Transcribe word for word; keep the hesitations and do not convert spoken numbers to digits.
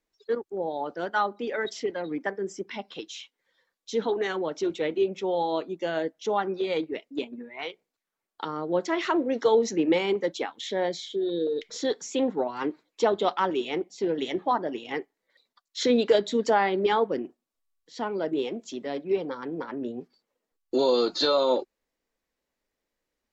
其实我得到第二次的 redundancy package 之后呢，我就决定做一个专业演演员。啊、呃，我在 Hungry Ghost 里面的角色是是姓阮，叫做阿莲，是莲花的莲，是一个住在 Melbourne 上了年纪的越南难民。我叫